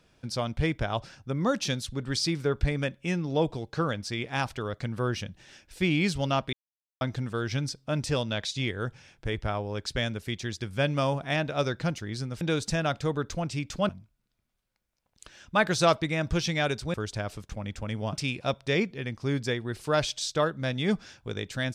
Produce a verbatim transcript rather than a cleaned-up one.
on PayPal, the merchants would receive their payment in local currency after a conversion. Fees will not be on conversions until next year. PayPal will expand the features to Venmo and other countries in the Windows ten October twenty twenty. Microsoft began pushing out its first half of twenty twenty-one update. It includes a refreshed start menu with a trans